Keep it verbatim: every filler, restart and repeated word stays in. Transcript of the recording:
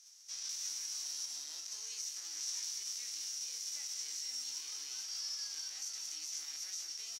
Police from restricted duty, effective immediately. The best of these drivers are being